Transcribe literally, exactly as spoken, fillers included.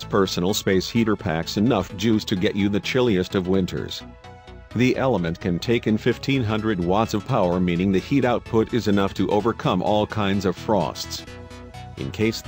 personal space heater packs enough juice to get you the chilliest of winters. The Element can take in fifteen hundred watts of power, meaning the heat output is enough to overcome all kinds of frosts. In case